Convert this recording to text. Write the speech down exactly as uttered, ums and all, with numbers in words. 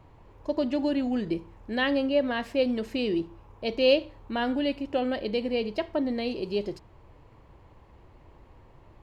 koko jogori wulde nange nge ma feeñ no feewi ete ma nguleki tolno e degré ji capanɗe nayyi e jeetati